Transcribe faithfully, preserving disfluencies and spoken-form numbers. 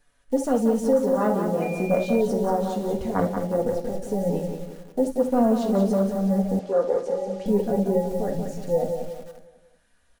This idea so delighted Nancy that she was obliged to retire from Gilbert's proximity, lest the folly should result on her from Gilbert's and impute undue importance to it.